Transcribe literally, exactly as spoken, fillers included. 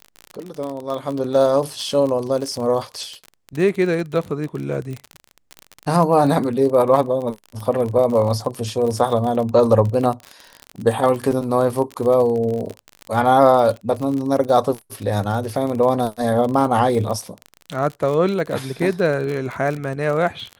كله تمام والله الحمد لله، اهو في الشغل والله لسه ما روحتش. ليه كده؟ ايه الضغطة دي كلها دي؟ اه بقى نعمل ايه بقى، الواحد بقى ما اتخرج بقى بقى مسحوق في الشغل، سحلة ما يعلم بقى الا ربنا. بيحاول كده ان هو يفك بقى و يعني انا بتمنى ان ارجع طفل، يعني عادي فاهم اللي هو انا يا جماعه انا عيل اصلا. قعدت اقول لك قبل كده الحياة المهنية وحش.